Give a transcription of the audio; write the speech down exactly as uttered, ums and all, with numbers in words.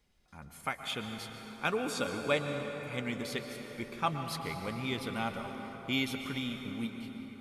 and factions, and also when Henry the Sixth becomes king, when he is an adult, he is a pretty weak